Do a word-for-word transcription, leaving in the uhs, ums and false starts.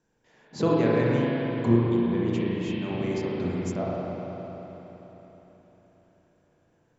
So they are very good in very traditional ways of doing stuff.